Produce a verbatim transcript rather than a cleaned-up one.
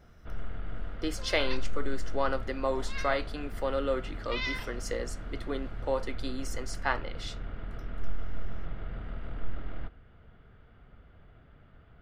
This change produced one of the most striking phonological differences between Portuguese and Spanish.